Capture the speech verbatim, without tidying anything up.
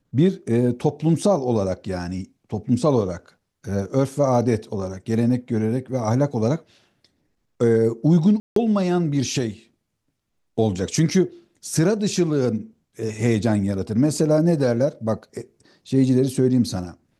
Bir e, toplumsal olarak, yani toplumsal olarak e, örf ve adet olarak, gelenek, görenek ve ahlak olarak e, uygun olmayan bir şey olacak. Çünkü sıra dışılığın e, heyecan yaratır. Mesela ne derler? Bak, e, şeycileri söyleyeyim sana.